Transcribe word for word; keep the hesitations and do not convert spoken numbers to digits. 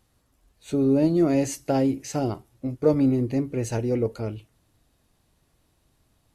Su dueño es Tai Sa, un prominente empresario local.